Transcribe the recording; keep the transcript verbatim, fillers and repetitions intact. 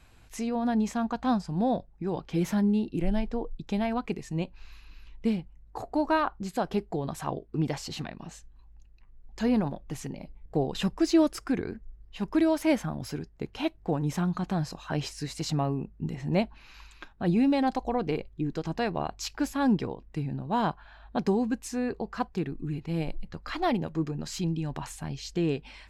必要な二酸化炭素も要は計算に入れないといけないわけですね。で、ここが実は結構な差を生み出してしまいます。というのもですね、こう食事を作る、食料生産をするって結構二酸化炭素を排出してしまうんですね。まあ、有名なところで言うと、例えば畜産業っていうのは、まあ、動物を飼っている上で、えっと、かなりの部分の森林を伐採して、